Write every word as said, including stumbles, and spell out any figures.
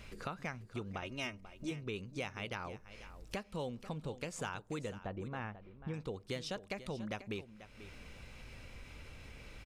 khó khăn vùng bãi ngang, ven biển và hải đảo. Các thôn không thuộc các xã quy định tại điểm A nhưng thuộc danh sách các thôn đặc biệt.